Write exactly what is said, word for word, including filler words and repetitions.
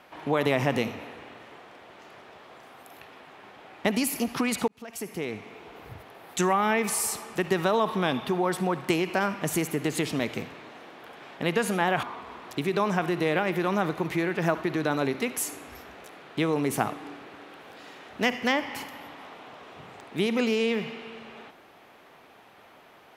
where they are heading. And this increased complexity drives the development towards more data-assisted decision-making. And it doesn't matter if you don't have the data, if you don't have a computer to help you do the analytics, you will miss out. Net-net, we believe